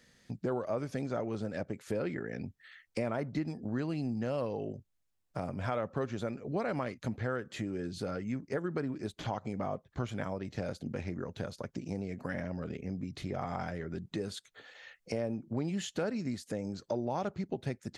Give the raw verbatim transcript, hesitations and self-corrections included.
There were other things I was an epic failure in, and I didn't really know um, how to approach this. And what I might compare it to is uh, you. Everybody is talking about personality tests and behavioral tests like the Enneagram or the M B T I or the DISC. And when you study these things, a lot of people take the